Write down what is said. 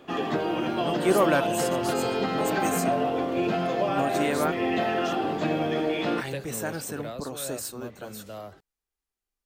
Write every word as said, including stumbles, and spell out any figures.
No quiero hablar de eso, una especie nos lleva a empezar a hacer un proceso de transformación.